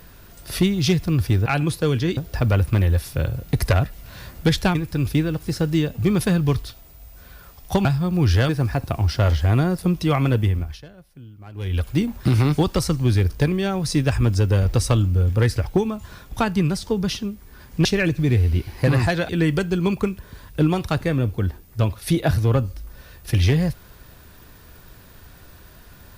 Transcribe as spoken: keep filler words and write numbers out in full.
في جهة التنفيذ على المستوى الجاي تحب على ثمانية آلاف هكتار باش تعمل التنفيذ الاقتصادية بما فيها البورت. قمنا مجاوزة حتى ان شارج هنا فهمتي وعملنا به معشاء مع الوالي القديم واتصلت بوزير التنمية وسيد أحمد زاد اتصل برئيس الحكومة وقاعدين نسقوا باش المشاريع الكبيرة هذه. هذا حاجة اللي يبدل ممكن المنطقة كاملة بكلها. دونك في أخذ ورد في الجهات.